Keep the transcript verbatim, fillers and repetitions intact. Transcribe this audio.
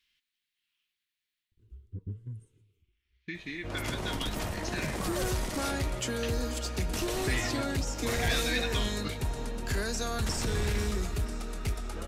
Sí, sí, pero es de más. Sí, porque yo te viene todo, pues.